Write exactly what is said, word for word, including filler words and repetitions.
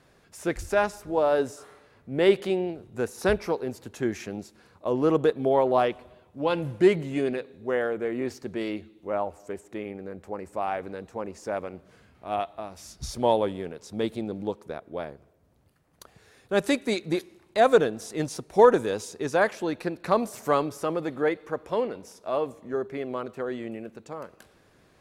Success was making the central institutions a little bit more like one big unit where there used to be, well, fifteen and then twenty-five and then twenty-seven uh, uh, smaller units, making them look that way. And I think the, the evidence in support of this is actually can, comes from some of the great proponents of European monetary union at the time.